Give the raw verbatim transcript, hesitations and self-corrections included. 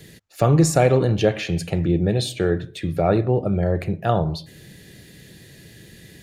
Fungicidal injections can be administered to valuable American elms.